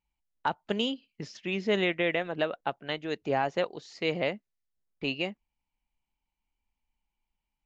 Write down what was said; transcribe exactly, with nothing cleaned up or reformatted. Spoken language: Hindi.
अपनी हिस्ट्री से रिलेटेड है, मतलब अपना जो इतिहास है उससे है। ठीक है।